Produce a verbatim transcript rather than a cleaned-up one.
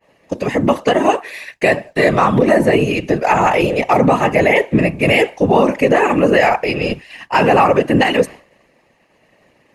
كنت بحب اختارها. كانت معموله زي بتبقى يعني اربع عجلات من الجناب كبار كده، عامله زي يعني عجله عربيه النقل بس